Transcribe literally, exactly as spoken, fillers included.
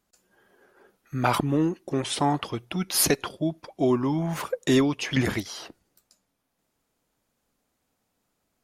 Marmont concentre toutes ses troupes au Louvre et aux Tuileries.